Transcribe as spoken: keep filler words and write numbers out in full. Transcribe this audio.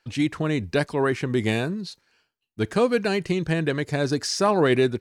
G twenty declaration begins. The COVID nineteen pandemic has accelerated the